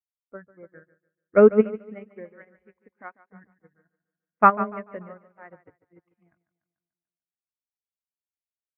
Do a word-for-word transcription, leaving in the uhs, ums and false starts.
Bird River. Road leaves Snake River and takes across Burnt River, following up the north side of the camp.